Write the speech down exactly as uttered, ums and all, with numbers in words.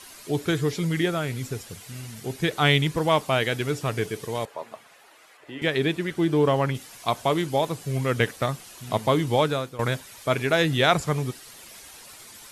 ਉੱਥੇ social media ਦਾ ਆਏ ਨਹੀਂ ਸਿਸਟਮ, ਉੱਥੇ ਆਏ ਨਹੀਂ ਪ੍ਰਭਾਵ ਪਾਏਗਾ ਜਿਵੇਂ ਸਾਡੇ 'ਤੇ ਪ੍ਰਭਾਵ ਪਾਤਾ। ਠੀਕ ਹੈ, ਇਹਦੇ 'ਚ ਵੀ ਕੋਈ ਦੋ ਰਾਵਾਂ ਨਹੀਂ। ਆਪਾਂ ਵੀ ਬਹੁਤ ਫੋਨ ਅਡਿਕਟ ਆ, ਆਪਾਂ ਵੀ ਬਹੁਤ ਜ਼ਿਆਦਾ ਚਲਾਉਣੇ ਆ, ਪਰ ਜਿਹੜਾ ਇਹ ਯਾਰ ਸਾਨੂੰ